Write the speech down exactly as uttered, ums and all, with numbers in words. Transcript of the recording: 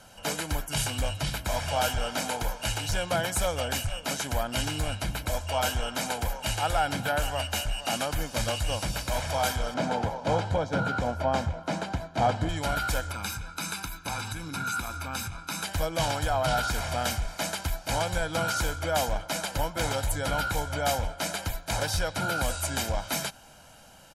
torí mo ti sùn lọ ọkọ̀ ayọ̀ ni mo wọ̀ iṣẹ́ bá yín sọ̀rọ̀ yìí mo sì wà nínú ẹ̀ ọkọ̀ ayọ̀ ni mo wọ̀ Allah ni driver Ànábì conductor ọkọ̀ ayọ̀ ni mo wọ̀ ó pọ̀ ṣe ti confam àbí you wan check am Kazeem ní Zlatan kọ́lọ́hún yà wá ya ṣètàn wọ́n ní ẹ ló ń ṣe bí àwa wọ́n bèrè ọtí ẹ ló ń kó bí àwa ẹ ṣẹ́kù wọ́n ti wà.